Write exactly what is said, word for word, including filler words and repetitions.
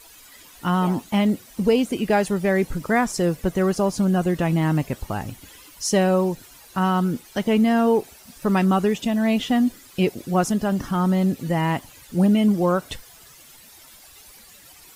Um, yeah. And ways that you guys were very progressive, but there was also another dynamic at play. So, um, like I know for my mother's generation, it wasn't uncommon that women worked